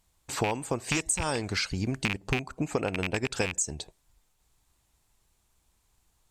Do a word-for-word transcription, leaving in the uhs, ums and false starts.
in Form von vier Zahlen geschrieben, die mit Punkten voneinander getrennt sind.